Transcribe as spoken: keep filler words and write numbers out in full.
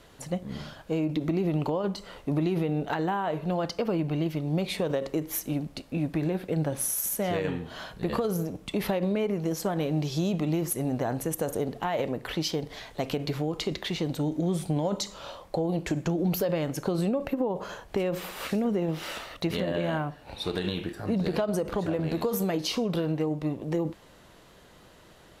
You believe in God, you believe in Allah, you know, whatever you believe in, make sure that it's you you believe in the same. same. Because yeah. if I marry this one and he believes in the ancestors and I am a Christian, like a devoted Christian who, who's not going to do umsebenzi, because you know people they've you know they've different yeah. yeah. So then it becomes it becomes a, a problem because my children they will be they will